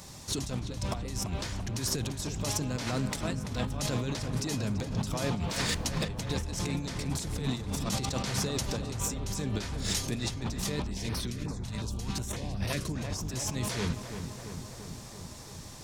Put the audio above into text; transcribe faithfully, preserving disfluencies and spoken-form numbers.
unterm Blätteisen. Du bist der dümmste Spaß in deinem Landkreis. Dein Vater will dich mit dir in deinem Bett treiben. Ey, wie das ist, gegen den King zu verlieren. Frag dich doch selbst, da ich siebzehn bin. Bin ich mit dir fertig, denkst du nur noch jedes Wort ist wahr. Herkules, Disney-Film.